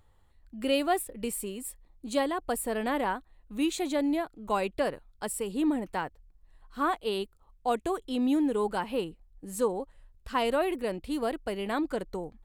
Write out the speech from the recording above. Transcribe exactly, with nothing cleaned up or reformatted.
Graves disease, ज्याला पसरणारा विषजन्य goitre असेही म्हणतात, हा एक ऑटोइम्यून रोग आहे जो थायरॉईड ग्रंथीवर परिणाम करतो.